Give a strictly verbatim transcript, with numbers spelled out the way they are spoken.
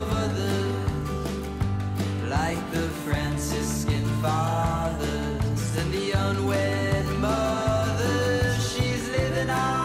Like the Franciscan fathers and the unwed mothers, she's living on